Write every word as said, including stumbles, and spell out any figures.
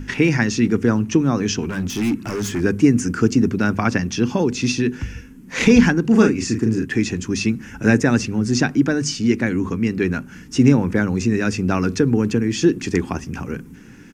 黑函是一个非常重要的一个手段之一，而随着电子科技的不断发展之后，其实黑函的部分也是跟着推陈出新。而在这样的情况之下，一般的企业该如何面对呢？今天我们非常荣幸的邀请到了郑博文郑律师，就这个话题讨论。